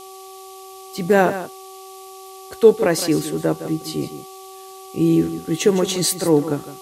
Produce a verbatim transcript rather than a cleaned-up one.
Тебя кто просил сюда прийти? И причем очень строго.